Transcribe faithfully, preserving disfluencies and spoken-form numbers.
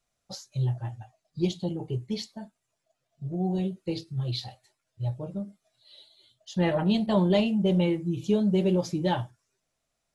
en la carga. Y esto es lo que testa Google Test My Site, ¿de acuerdo? Es una herramienta online de medición de velocidad.